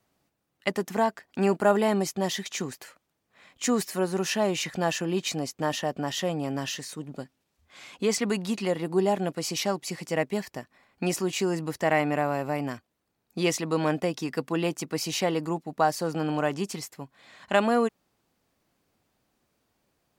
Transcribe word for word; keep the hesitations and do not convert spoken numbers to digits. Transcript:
Этот враг — неуправляемость наших чувств. Чувств, разрушающих нашу личность, наши отношения, наши судьбы. Если бы Гитлер регулярно посещал психотерапевта, не случилась бы Вторая мировая война. Если бы Монтекки и Капулетти посещали группу по осознанному родительству, Ромео